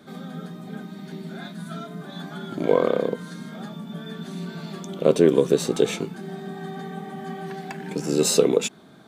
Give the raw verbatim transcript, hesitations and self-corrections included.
Wow. I do love this edition, because there's just so much